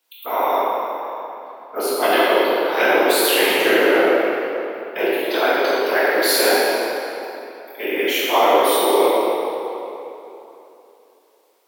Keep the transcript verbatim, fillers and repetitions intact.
A az anyagot a Hello Stranger-ről együtt állították össze, és arról szól,